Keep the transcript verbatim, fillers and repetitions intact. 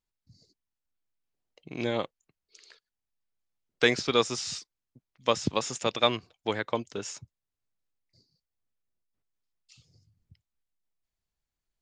Ja. Denkst du, das ist was was ist da dran? Woher kommt das?